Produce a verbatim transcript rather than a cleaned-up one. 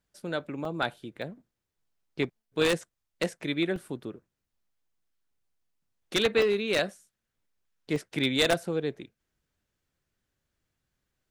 una pluma mágica que puedes escribir el futuro. ¿Qué le pedirías que escribiera sobre ti?